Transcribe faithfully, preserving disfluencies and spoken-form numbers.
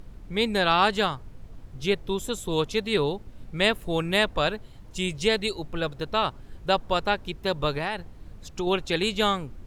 में नराज आं जे तुस सोचदे ओ में फोनै पर चीजै दी उपलब्धता दा पता कीते बगैर स्टोर चली जाङ।